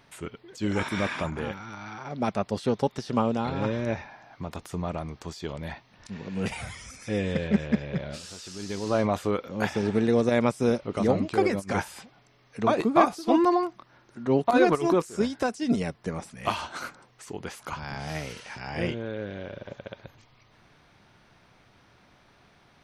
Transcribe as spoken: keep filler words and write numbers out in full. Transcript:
じゅうがつだったんで。あまた年を取ってしまうな、えー、またつまらぬ年をね。えー、お久しぶりでございます。お久しぶりでございます。よんかげつか。ろくがつ、あ、そんなもん ?ろくがつのついたちにやってますね。あ、そうですか。はい、はい。えー